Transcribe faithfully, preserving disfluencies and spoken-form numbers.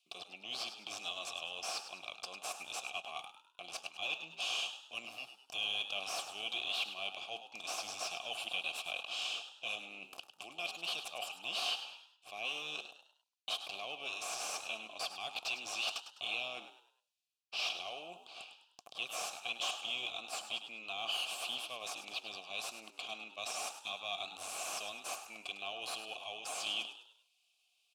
Das Menü sieht ein bisschen anders aus und ansonsten ist aber alles beim Alten. Und äh, das würde ich mal behaupten, ist dieses Jahr auch wieder der Fall. Ähm, wundert mich jetzt auch nicht, weil ich glaube, es ist ähm, aus Marketing-Sicht eher schlau, jetzt ein Spiel anzubieten nach FIFA, was eben nicht mehr so heißen kann, was aber ansonsten genauso aussieht